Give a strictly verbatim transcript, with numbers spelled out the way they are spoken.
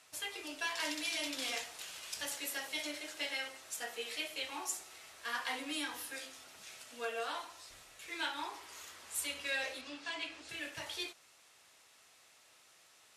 C'est pour ça qu'ils ne vont pas allumer la lumière, parce que ça fait, ça fait référence à allumer un feu. Ou alors, plus marrant, c'est qu'ils ne vont pas découper le papier.